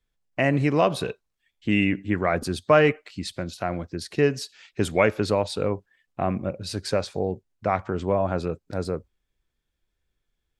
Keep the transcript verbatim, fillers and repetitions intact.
and he loves it. He he rides his bike. He spends time with his kids. His wife is also um, a successful doctor as well. has a has a